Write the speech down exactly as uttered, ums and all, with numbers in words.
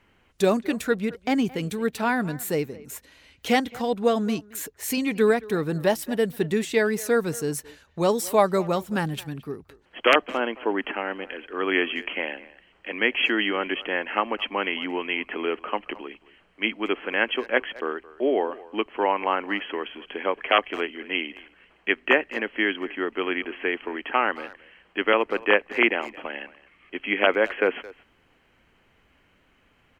Don't contribute anything to retirement savings. Kent Caldwell Meeks, Senior Director of Investment and Fiduciary Services, Wells Fargo Wealth Management Group. Start planning for retirement as early as you can, and make sure you understand how much money you will need to live comfortably. Meet with a financial expert or look for online resources to help calculate your needs. If debt interferes with your ability to save for retirement, develop a debt paydown plan. If you have excess